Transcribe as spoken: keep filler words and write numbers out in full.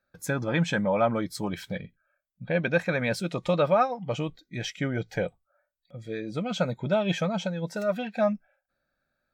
לייצר דברים שהם מעולם לא ייצרו לפני. אוקיי? בדרך כלל הם יעשו את אותו דבר, פשוט ישקיעו יותר. וזה אומר שהנקודה הראשונה שאני רוצה להעביר כאן,